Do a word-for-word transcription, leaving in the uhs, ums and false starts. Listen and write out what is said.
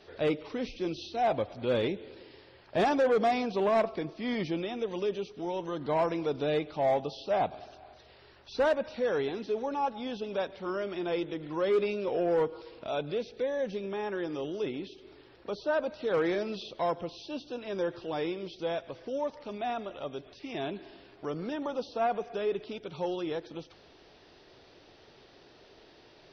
a Christian Sabbath day. And there remains a lot of confusion in the religious world regarding the day called the Sabbath. Sabbatarians, and we're not using that term in a degrading or uh, disparaging manner in the least, but Sabbatarians are persistent in their claims that the fourth commandment of the ten, remember the Sabbath day to keep it holy, Exodus